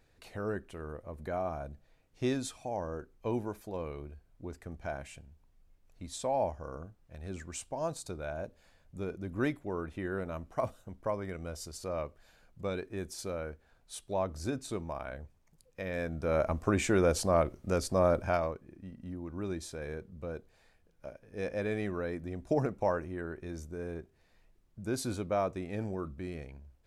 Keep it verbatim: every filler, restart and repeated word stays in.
character of God, his heart overflowed with compassion. He saw her, and his response to that, the, the Greek word here, and I'm, prob- I'm probably going to mess this up, but it's uh, splagzizomai, and uh, I'm pretty sure that's not that's not how you would really say it, but uh, at any rate, the important part here is that this is about the inward being.